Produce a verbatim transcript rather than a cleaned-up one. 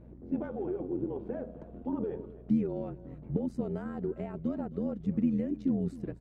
Se vai morrer alguns inocentes, tudo bem. Pior, Bolsonaro é adorador de brilhante Ustra.